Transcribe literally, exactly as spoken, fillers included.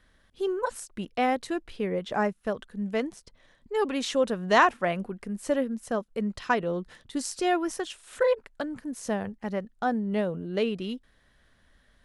He must be heir to a peerage, I felt convinced. Nobody short of that rank would consider himself entitled to stare with such frank unconcern at an unknown lady.